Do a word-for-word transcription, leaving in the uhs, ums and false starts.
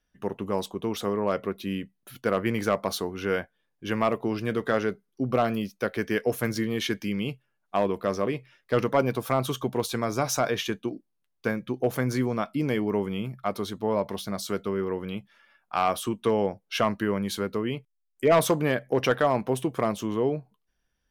Portugalsku, to už sa hovorilo aj proti, teda v iných zápasoch, že, že Maroko už nedokáže ubrániť také tie ofenzívnejšie týmy, ale dokázali. Každopádne to Francúzsko proste má zasa ešte tú, ten, tú ofenzívu na inej úrovni, a to si povedal proste na svetovej úrovni, a sú to šampióni svetoví. Ja osobne očakávam postup Francúzov,